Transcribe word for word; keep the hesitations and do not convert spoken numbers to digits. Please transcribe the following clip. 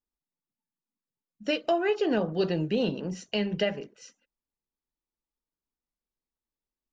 The original wooden beams and davits